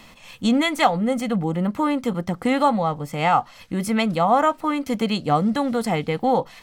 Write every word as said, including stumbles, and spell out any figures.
있는지 없는지도 모르는 포인트부터 긁어 모아보세요. 요즘엔 여러 포인트들이 연동도 잘 되고